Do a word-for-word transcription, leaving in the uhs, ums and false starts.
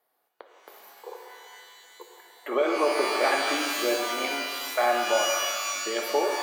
Twelve of the grantees were named Sanborn. Therefore,